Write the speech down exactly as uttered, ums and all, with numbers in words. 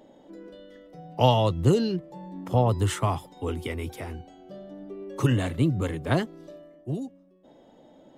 odil podshoh bo'lgan ekan. Kunlarning birida u